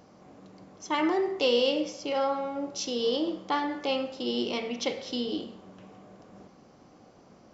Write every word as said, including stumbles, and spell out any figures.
Simon Tay Seong Chee Tan Teng Kee and Richard Kee